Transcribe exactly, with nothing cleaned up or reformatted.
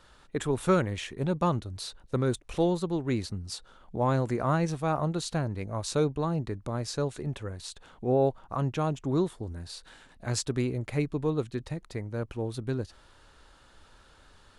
It will furnish in abundance the most plausible reasons why the eyes of our understanding are so blinded by self-interest or unjudged wilfulness as to be incapable of detecting their plausibility.